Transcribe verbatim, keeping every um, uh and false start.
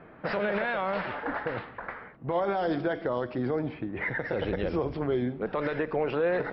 J'en ai un. Bon, elle arrive, d'accord, ok, ils ont une fille. C'est génial. Ils ont trouvé une. Le temps de la décongeler.